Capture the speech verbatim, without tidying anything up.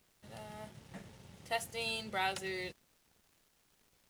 Uh, testing, browsers.